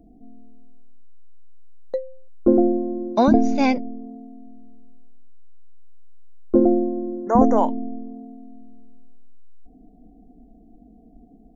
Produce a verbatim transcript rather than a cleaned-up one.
温泉、喉、